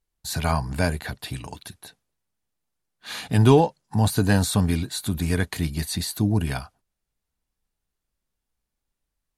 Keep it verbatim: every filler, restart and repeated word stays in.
ramverk har tillåtit. Ändå måste den som vill studera krigets historia